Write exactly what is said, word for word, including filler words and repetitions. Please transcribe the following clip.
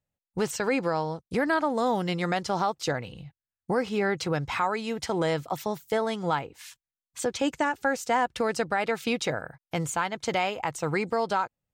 With Cerebral, you're not alone in your mental health journey. We're here to empower you to live a fulfilling life. So take that first step towards a brighter future and sign up today at Cerebral dot com.